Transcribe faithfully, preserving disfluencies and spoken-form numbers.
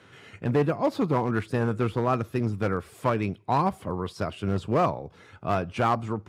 And they also don't understand that there's a lot of things that are fighting off a recession as well. Uh, jobs re-